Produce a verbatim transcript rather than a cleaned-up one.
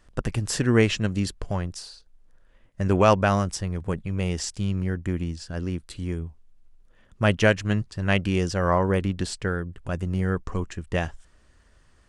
But the consideration of these points and the well-balancing of what you may esteem your duties I leave to you. My judgment and ideas are already disturbed by the near approach of death.